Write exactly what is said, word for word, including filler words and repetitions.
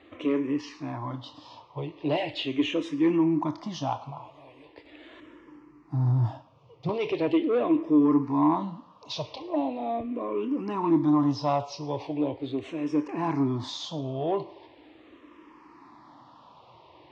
kérdésre, hogy, hogy lehetséges az, hogy önmagunkat kizsákmányoljuk. Tudnék, tehát egy olyan korban, és a, talán a, a neoliberalizációval foglalkozó fejezet erről szól,